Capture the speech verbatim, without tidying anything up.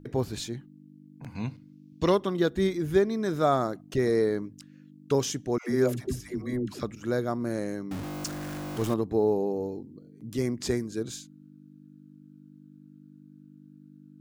υπόθεση. Mm-hmm. Πρώτον, γιατί δεν είναι δα και τόσοι πολλοί αυτή τη στιγμή που θα τους λέγαμε, πώς να το πω, game changers.